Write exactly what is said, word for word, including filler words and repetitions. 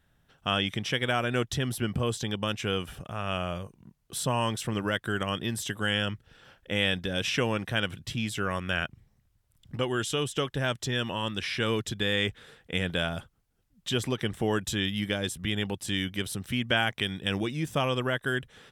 Uh, you can check it out. I know Tim's been posting a bunch of uh, songs from the record on Instagram and uh, showing kind of a teaser on that. But we're so stoked to have Tim on the show today, and uh, just looking forward to you guys being able to give some feedback and, and what you thought of the record.